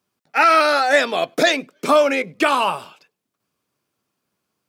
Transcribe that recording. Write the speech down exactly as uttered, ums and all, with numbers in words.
I am a pink pony god.